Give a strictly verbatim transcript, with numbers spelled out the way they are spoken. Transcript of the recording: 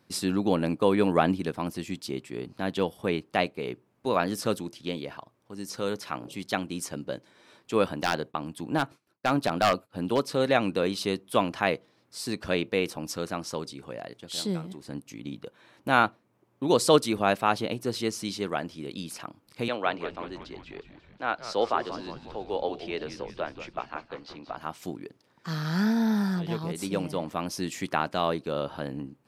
是如果能够用软体的方式去解决，那就会带给不管是车主体验也好，或是车厂去降低成本，就会很大的帮助。那刚刚讲到很多车辆的一些状态是可以被从车上收集回来的，就像刚刚主持人举例的。那如果收集回来发现，哎，这些是一些软体的异常，可以用软体的方式解决。那手法就是透过 O T A 的手段去把它更新，把它复原啊，就可以利用这种方式去达到一个很